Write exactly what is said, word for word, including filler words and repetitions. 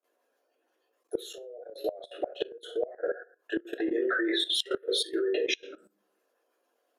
The soil has lost much of its water due to the increased surface irrigation.